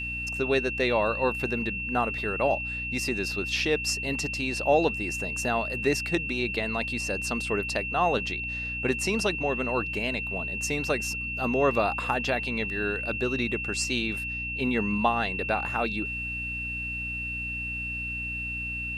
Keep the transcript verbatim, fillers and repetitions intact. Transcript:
the way that they are, or for them to not appear at all. You see this with ships, entities, all of these things. Now, this could be, again, like you said, some sort of technology, but it seems like more of an organic one. It seems like a more of a hijacking of your ability to perceive in your mind about how you